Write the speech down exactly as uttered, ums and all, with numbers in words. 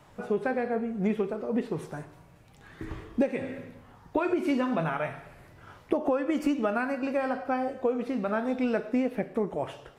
सोचा क्या कभी? नहीं सोचा तो अभी सोचता है। देखिए कोई भी चीज हम बना रहे हैं तो कोई भी चीज बनाने के लिए क्या लगता है? कोई भी चीज बनाने के लिए लगती है फैक्टर कॉस्ट।